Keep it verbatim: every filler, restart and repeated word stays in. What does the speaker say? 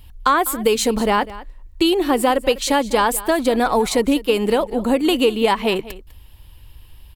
आज देशभरात तीन हजार पेक्षा जास्त जनऔषधी केंद्र उघडली गेली आहेत.